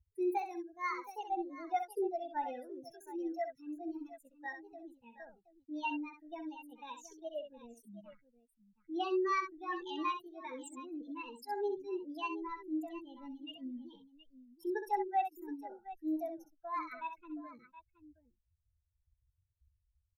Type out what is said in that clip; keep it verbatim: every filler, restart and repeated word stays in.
군사정부가 최근 무력 충돌이 벌여온 소수민족 반군연합체과 회동했다고 미얀마 국영매체가 시비를 부렸습니다. 미얀마 국영 엠알티비 방송은 이날 쇼민툰 미얀마 군정 대변인을 임명해 중국 정부의 주성조, 군정축과 아라칸군